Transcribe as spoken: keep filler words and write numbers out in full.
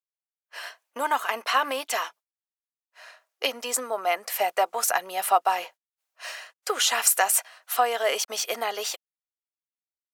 Nur noch ein paar Meter. In diesem Moment fährt der Bus an mir vorbei. Du schaffst das, feuere ich mich innerlich